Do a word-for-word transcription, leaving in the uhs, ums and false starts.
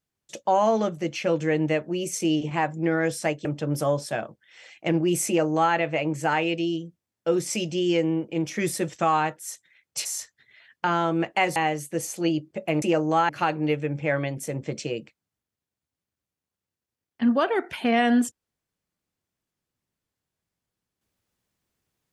all of the children that we see have neuropsych symptoms also. And we see a lot of anxiety, O C D and intrusive thoughts, um, as, as the sleep, and see a lot of cognitive impairments and fatigue. And what are P A N S